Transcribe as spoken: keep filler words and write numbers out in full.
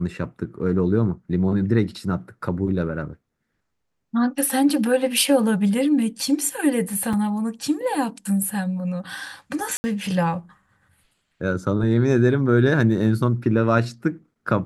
yanlış yaptık. Öyle oluyor mu? Limonu direkt içine attık kabuğuyla beraber. Kanka sence böyle bir şey olabilir mi? Kim söyledi sana bunu? Kimle yaptın sen bunu? Bu nasıl bir pilav? Ya sana yemin ederim böyle hani en son pilavı açtık.